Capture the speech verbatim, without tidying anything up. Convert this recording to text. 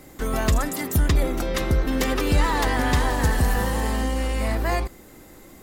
I want you today, maybe I